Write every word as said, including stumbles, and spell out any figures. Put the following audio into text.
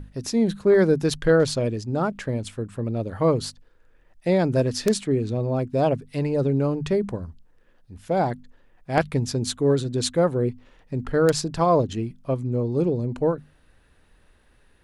It seems clear that this parasite is not transferred from another host, and that its history is unlike that of any other known tapeworm. In fact, Atkinson scores a discovery in parasitology of no little importance.